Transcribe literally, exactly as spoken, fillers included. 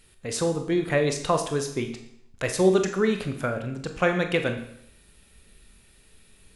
They saw the bouquets tossed to his feet. They saw the degree conferred and the diploma given.